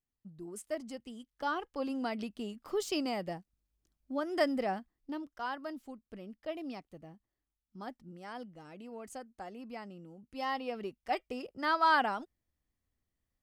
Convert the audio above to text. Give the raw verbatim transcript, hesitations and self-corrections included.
ದೋಸ್ತರ್ ಜೊತಿ ಕಾರ್-ಪೂಲಿಂಗ್ ಮಾಡ್ಲಿಕ್ಕಿ ಖುಷಿನೇ ಅದ. ಒಂದಂದ್ರ ನಮ್ ಕಾರ್ಬನ್ ಫುಟ್‌ಪ್ರಿಂಟ್ ಕಡಿಮ್ಯಾಗ್ತದ ಮತ್ ಮ್ಯಾಲ್ ಗಾಡಿ ಓಡ್ಸದ್ ತಲಿಬ್ಯಾನಿನೂ ಬ್ಯಾರೆಯವ್ರಿಗ್ ಕಟ್ಟಿ ನಾವ್ ಆರಾಮ್.